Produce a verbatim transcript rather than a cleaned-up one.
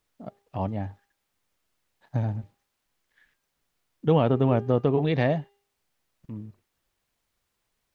Ổn nha. Đúng rồi, tôi đúng rồi, tôi, tôi cũng nghĩ thế. Ừ.